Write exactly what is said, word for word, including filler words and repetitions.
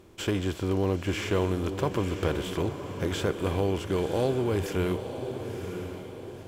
Procedure to the one I've just shown in the top of the pedestal, except the holes go all the way through